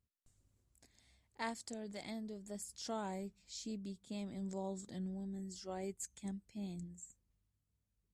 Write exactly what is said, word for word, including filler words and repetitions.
After the end of the strike, she became involved in women's rights campaigns.